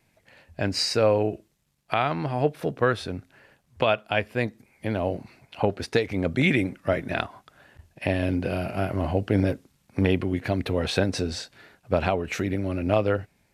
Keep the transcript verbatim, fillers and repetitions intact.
And so I'm a hopeful person, but I think, you know, hope is taking a beating right now. And uh, I'm hoping that maybe we come to our senses about how we're treating one another.